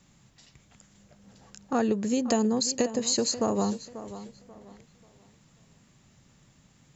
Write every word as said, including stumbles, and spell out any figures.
о любви донос это все слова